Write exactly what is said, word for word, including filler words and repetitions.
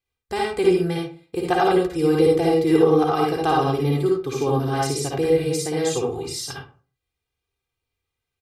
Päättelimme, että adoptioiden täytyy olla aika tavallinen juttu suomalaisissa perheissä ja suvuissa.